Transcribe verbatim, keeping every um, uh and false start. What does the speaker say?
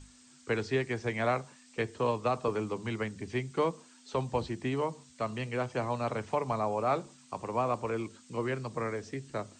pero sí hay que señalar que estos datos del dos mil veinticinco son positivos también gracias a una reforma laboral aprobada por el gobierno progresista